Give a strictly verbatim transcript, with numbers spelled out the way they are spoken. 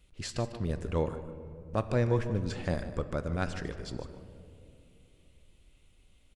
He stopped me at the door, not by a motion of his hand, but by the mastery of his look.